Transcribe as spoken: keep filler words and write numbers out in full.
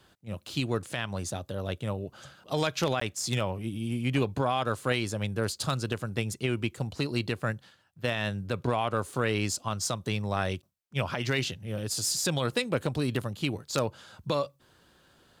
you know, keyword families out there, like, you know, electrolytes, you know, you, you do a broader phrase. I mean, there's tons of different things. It would be completely different than the broader phrase on something like, you know, hydration. You know, it's a similar thing, but completely different keyword. So, but